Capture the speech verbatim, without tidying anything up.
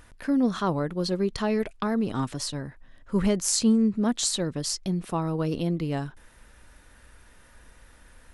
Colonel Howard was a retired Army officer who had seen much service in faraway India.